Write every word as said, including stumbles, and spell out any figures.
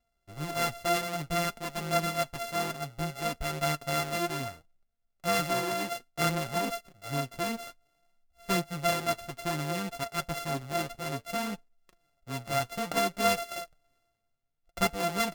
We've got two vocals, couple of